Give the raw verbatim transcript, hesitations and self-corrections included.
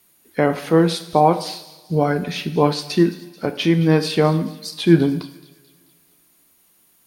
Her first parts while she was still a gymnasium student.